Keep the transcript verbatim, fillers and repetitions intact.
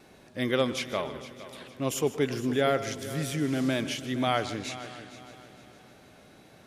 em grande escala. Não só pelos milhares de visionamentos de imagens